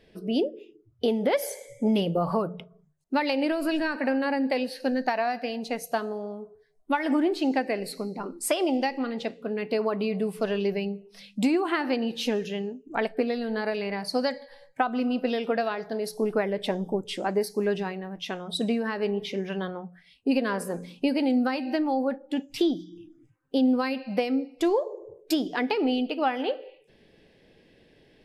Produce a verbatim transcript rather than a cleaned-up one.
been in this neighborhood. వాళ్ళు ఎన్ని రోజులుగా అక్కడ ఉన్నారని తెలుసుకున్న తర్వాత ఏం చేస్తాము, వాళ్ళ గురించి ఇంకా తెలుసుకుంటాం. సేమ్ ఇందాక మనం చెప్పుకున్నట్టే, what do you do for a living, do you have any children, వాళ్ళకి పిల్లలు ఉన్నారా లేరా, సో దట్ ప్రాబ్లీ మీ పిల్లలు కూడా వాళ్ళతోనే స్కూల్కి వెళ్ళొచ్చు అనుకోవచ్చు, అదే స్కూల్లో జాయిన్ అవ్వచ్చు అనో. So do you have any children అనో, you can ask them, you can invite them over to tea, invite them to tea అంటే మీ ఇంటికి వాళ్ళని